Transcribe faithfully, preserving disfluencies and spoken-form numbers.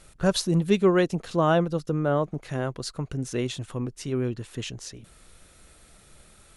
Perhaps the invigorating climate of the mountain camp was compensation for material deficiency.